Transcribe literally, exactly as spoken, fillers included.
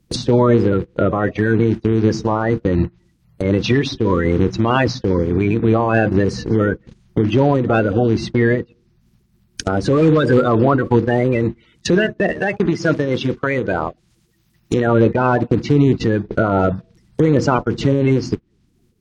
stories of, of our journey through this life, and and it's your story, and it's my story. We we all have this. We're we're joined by the Holy Spirit. Uh, so it was a, a wonderful thing, and so that, that that could be something that you pray about. You know, that God continue to uh, bring us opportunities to